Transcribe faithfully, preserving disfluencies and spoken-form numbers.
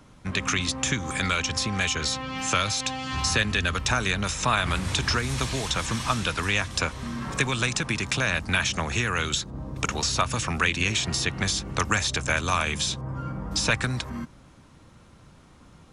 decreed two emergency measures. First, send in a battalion of firemen to drain the water from under the reactor. They will later be declared national heroes, but will suffer from radiation sickness the rest of their lives. Second,